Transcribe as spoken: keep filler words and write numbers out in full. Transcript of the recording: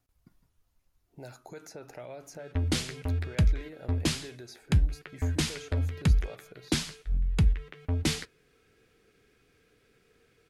Nach kurzer Trauerzeit übernimmt Bradley am Ende des Films die Führerschaft des Dorfes.